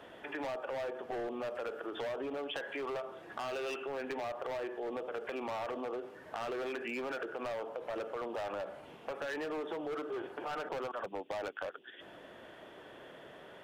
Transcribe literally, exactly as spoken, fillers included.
മാത്രമായിട്ട് പോകുന്ന തരത്തിൽ, സ്വാധീനവും ശക്തിയുള്ള ആളുകൾക്ക് വേണ്ടി മാത്രമായി പോകുന്ന തരത്തിൽ മാറുന്നത് ആളുകളുടെ ജീവൻ എടുക്കുന്ന അവസ്ഥ പലപ്പോഴും കാണുക. അപ്പൊ കഴിഞ്ഞ ദിവസം ഒരു ദുഷ്കർമ്മ കൊല നടന്നു പാലക്കാട്.